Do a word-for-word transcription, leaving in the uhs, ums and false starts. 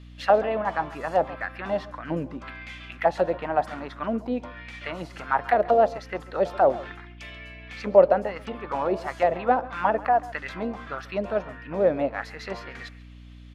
Se abre una cantidad de aplicaciones con un tick. En caso de que no las tengáis con un tick, tenéis que marcar todas excepto esta última. Es importante decir que, como veis aquí arriba, marca tres mil doscientos veintinueve megas, ese es el